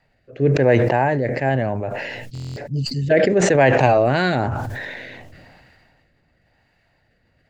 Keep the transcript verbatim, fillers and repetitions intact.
Tour pela Itália, caramba. Já que você vai estar lá,